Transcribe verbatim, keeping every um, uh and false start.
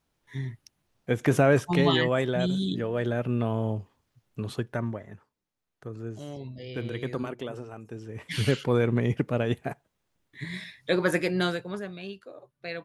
Es que sabes ¿Cómo qué, yo bailar, yo así? bailar no, no soy tan bueno. Entonces tendré que Hombre, tomar clases antes de, de poderme ir para allá. lo que pasa es que no sé cómo es en México, pero